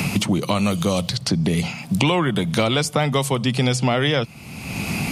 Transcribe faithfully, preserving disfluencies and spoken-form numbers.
which we honor God today. Glory to God. Let's thank God for Deaconess Maria.